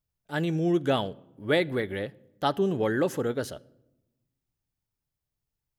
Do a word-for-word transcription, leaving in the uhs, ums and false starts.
आनी मूळ गांव, वेगवेगळे, तातूंत व्हडलो फरक आसा.